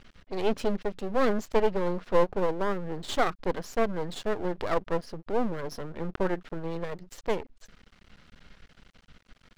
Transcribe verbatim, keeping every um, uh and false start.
In eighteen fifty-one, steady-going folk were alarmed and shocked at a sudden and short-lived outburst of bloomerism imported from the United States.